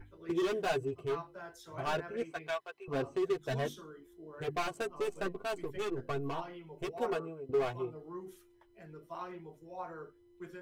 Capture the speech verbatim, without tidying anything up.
तीरंदाजी खेल भारतीय सकाफती वरसे जे तहत हिफाज़त जे सभ खां सुठे रूपनि मां हिकु मञियो वेंदो आहे।